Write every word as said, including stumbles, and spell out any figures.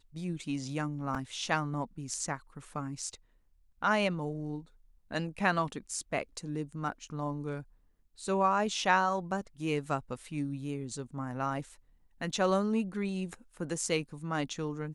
beauty's young life shall not be sacrificed. I am old, and cannot expect to live much longer, so I shall but give up a few years of my life, and shall only grieve for the sake of my children.